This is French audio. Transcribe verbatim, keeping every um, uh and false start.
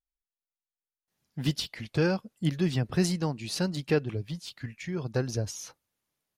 Viticulteur, il devient président du syndicat de la viticulture d'Alsace.